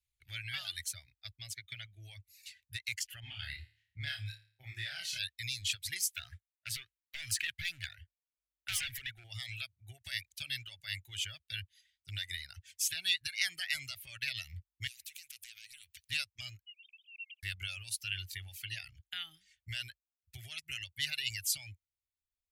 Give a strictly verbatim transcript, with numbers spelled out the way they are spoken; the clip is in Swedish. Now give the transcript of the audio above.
vad det nu är liksom. Att man ska kunna gå the extra mile. Men om det är så här, en inköpslista, alltså önskar er pengar. Och sen får ni gå och handla, gå på en, tar ni en dag på N K och köper de där grejerna. Sen är den enda, enda fördelen, men jag tycker inte att det väger upp, det är att man tre brödrostar eller tre våffeljärn. Ja. Men på vårt bröllop, vi hade inget sånt